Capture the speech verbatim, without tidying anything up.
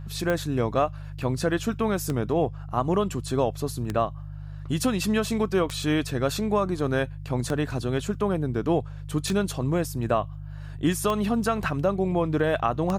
실에 실려가 경찰이 출동했음에도 아무런 조치가 없었습니다. 이천이십 년 신고 때 역시 제가 신고하기 전에 경찰이 가정에 출동했는데도 조치는 전무했습니다. 일선 현장 담당 공무원들의 아동